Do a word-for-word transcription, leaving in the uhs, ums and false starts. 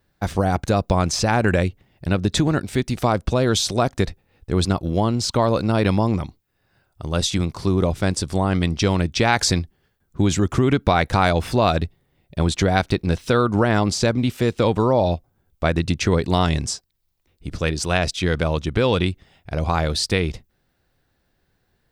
Wrapped up on Saturday, and of the two hundred fifty-five players selected, there was not one Scarlet Knight among them, unless you include offensive lineman Jonah Jackson, who was recruited by Kyle Flood and was drafted in the third round, seventy-fifth overall, by the Detroit Lions. He played his last year of eligibility at Ohio State.